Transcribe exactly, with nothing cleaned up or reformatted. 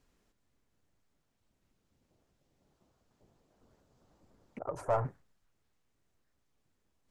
فاهم.